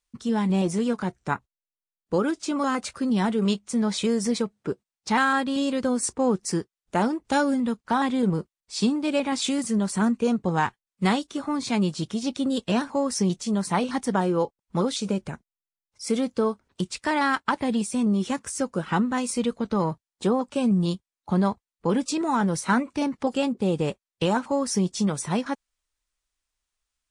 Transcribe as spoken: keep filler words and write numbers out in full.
気は根強かった。ボルチモア地区にあるみっつのシューズショップ、チャーリールドスポーツ、ダウンタウンロッカールーム、シンデレラシューズのさん店舗は、ナイキ本社に直々にエアフォースワンの再発売を申し出た。すると、いちカラーあたりせんにひゃくそく販売することを条件に、このボルチモアのさん店舗限定でエアフォースワンの再発